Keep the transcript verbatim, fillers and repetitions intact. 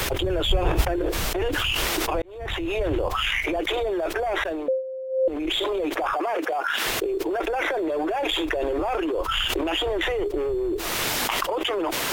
aquí en la zona de nos venía siguiendo. Y aquí en la plaza, en Virginia y Cajamarca, eh, una plaza neurálgica en el barrio. Imagínense, eh, ocho menos